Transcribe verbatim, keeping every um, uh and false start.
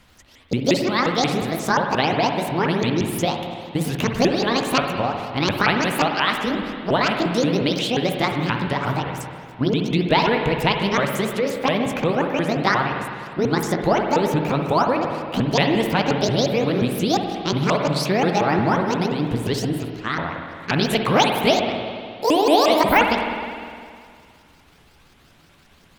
This allegations of assault that I read this morning made me sick. This is completely unacceptable, and I find myself asking what I can do to make sure this doesn't happen to others. We need to do better at protecting our sisters, friends, co-workers, and daughters. We must support those who come forward, condemn this type of behavior when we see it, and help ensure there are more women in positions of power. I mean, it's a great statement. It's perfect.